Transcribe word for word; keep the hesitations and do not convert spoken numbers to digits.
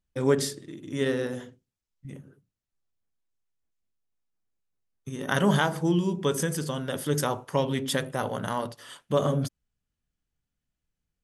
which yeah, yeah, yeah. I don't have Hulu, but since it's on Netflix, I'll probably check that one out. But um,